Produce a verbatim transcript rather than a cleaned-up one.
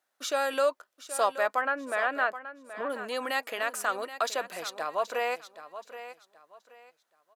कुशळ लोक सोंपेपणान मेळनात म्हणून निमण्या खिणाक सांगून अशें भेश्टावप रे.